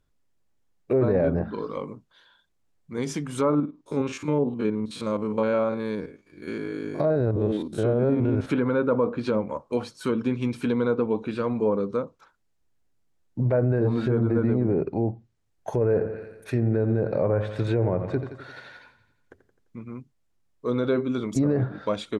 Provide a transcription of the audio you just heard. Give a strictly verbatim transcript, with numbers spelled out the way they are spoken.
Öyle Bence yani. de doğru abi. Neyse, güzel konuşma oldu benim için abi. Bayağı hani e, Aynen o dostum ya, söylediğin ben Hint de. filmine de bakacağım. O söylediğin Hint filmine de bakacağım bu arada. Ben de Onun senin üzerine dediğin de bir... gibi o Kore filmlerini araştıracağım artık. Hı hı. Önerebilirim sana Yine başka